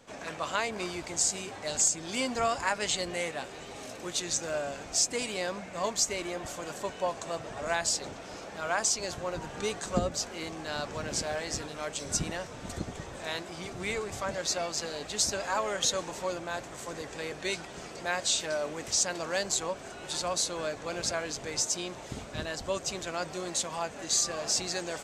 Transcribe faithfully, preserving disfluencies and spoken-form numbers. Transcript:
And behind me you can see El Cilindro Avellaneda, which is the stadium, the home stadium for the football club Racing. Now Racing is one of the big clubs in uh, Buenos Aires and in Argentina. And he, we, we find ourselves uh, just an hour or so before the match, before they play a big match uh, with San Lorenzo, which is also a Buenos Aires-based team. And as both teams are not doing so hot this uh, season, they're